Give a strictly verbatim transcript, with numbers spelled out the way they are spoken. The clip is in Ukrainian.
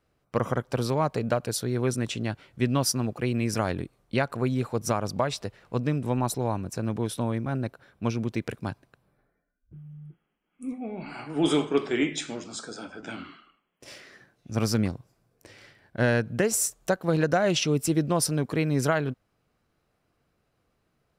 прохарактеризувати і дати своє визначення відносинам України і Ізраїлю. Як ви їх от зараз бачите? Одним-двома словами. Це не обов'язково іменник, може бути і прикметник. Ну, вузол протиріч, можна сказати, так. Зрозуміло. Десь так виглядає, що ці відносини України і Ізраїлю